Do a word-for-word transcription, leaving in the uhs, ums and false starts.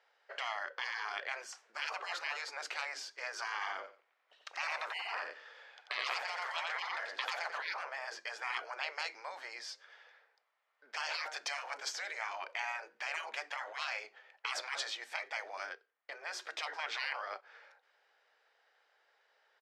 Uh, and the other person I use in this case is, uh, the problem is, is that when they make movies, they have to deal with the studio, and they don't get their way as much as you think they would. In this particular genre,